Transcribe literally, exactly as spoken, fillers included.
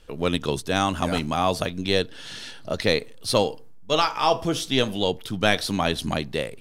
when it goes down, how yeah. many miles I can get. Okay, so, but I, I'll push the envelope to maximize my day.